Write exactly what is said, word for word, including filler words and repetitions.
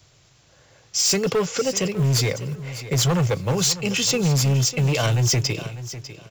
Singapore Philatelic Museum is one of the most interesting museums in the island city.